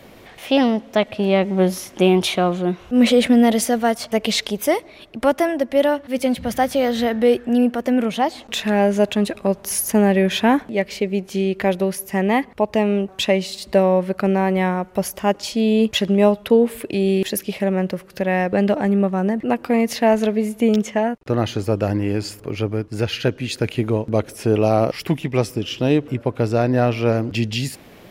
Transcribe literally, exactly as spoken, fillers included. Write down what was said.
Film taki jakby zdjęciowy. Musieliśmy narysować takie szkicy i potem dopiero wyciąć postacie, żeby nimi potem ruszać. Trzeba zacząć od scenariusza, jak się widzi każdą scenę. Potem przejść do wykonania postaci, przedmiotów i wszystkich elementów, które będą animowane. Na koniec trzeba zrobić zdjęcia. To nasze zadanie jest, żeby zaszczepić takiego bakcyla sztuki plastycznej i pokazania, że dziedzictwo